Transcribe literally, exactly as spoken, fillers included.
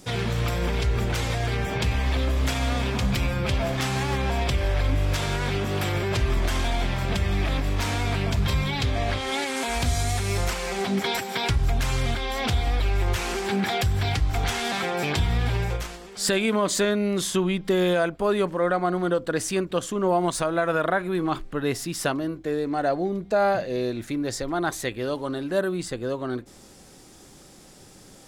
Seguimos en Subite al Podio, programa número trescientos uno. Vamos a hablar de rugby, más precisamente de Marabunta. El fin de semana se quedó con el derbi, se quedó con el